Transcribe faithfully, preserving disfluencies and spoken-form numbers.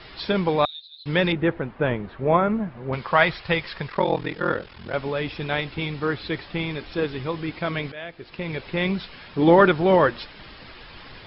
symbolizes many different things. One, when Christ takes control of the earth. Revelation nineteen, verse sixteen, it says that He'll be coming back as King of Kings, Lord of Lords.